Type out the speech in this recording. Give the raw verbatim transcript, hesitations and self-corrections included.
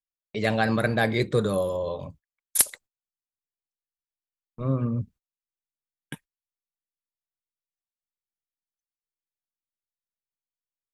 Ya, jangan merendah gitu dong. Hmm.